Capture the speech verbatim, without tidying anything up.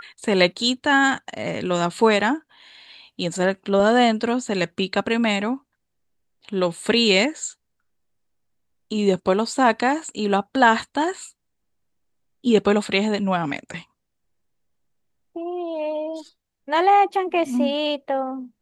Se le quita eh, lo de afuera y entonces lo de adentro se le pica primero, lo fríes y después lo sacas y lo aplastas y después lo fríes de nuevamente. Sí. No le echan Mm. quesito.